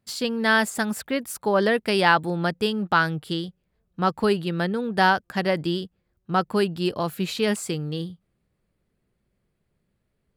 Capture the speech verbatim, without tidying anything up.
ꯁꯤꯡꯅ ꯁꯪꯁꯀ꯭ꯔꯤꯠ ꯁ꯭ꯀꯣꯂꯔ ꯀꯌꯥꯕꯨ ꯃꯇꯦꯡ ꯄꯥꯡꯈꯤ, ꯃꯈꯣꯏꯒꯤ ꯃꯅꯨꯡꯗ ꯈꯔꯗꯤ ꯃꯈꯣꯏꯒꯤ ꯑꯣꯐꯤꯁ꯭ꯌꯦꯜꯁꯤꯡꯅꯤ꯫